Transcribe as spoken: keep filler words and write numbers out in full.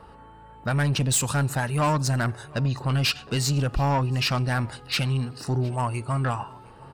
و من که به سخن فریاد زنم و بیکنش به زیر پای نشاندم چنین فرومایگان را.